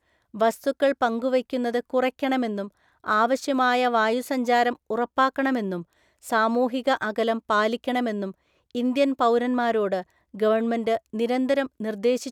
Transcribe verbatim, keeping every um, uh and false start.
വസ്തുക്കൾ പങ്കുവയ്ക്കുന്നത് കുറയ്ക്കണമെന്നും ആവശ്യമായ വായുസഞ്ചാരം ഉറപ്പാക്കണമെന്നും സാമൂഹിക അകലം പാലിക്കണമെന്നും ഇന്ത്യൻ പൗരന്മാരോട് ഗവണ്മെന്റ് നിരന്തരം നിർദ്ദേശിച്ചുവരികയാണ്.